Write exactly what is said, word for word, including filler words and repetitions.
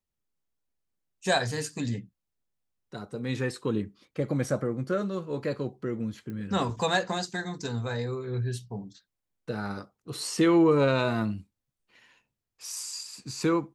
Já, já escolhi. Tá, também já escolhi. Quer começar perguntando ou quer que eu pergunte primeiro? Não, come, começa perguntando, vai, eu, eu respondo. Tá. O seu, ah, s- seu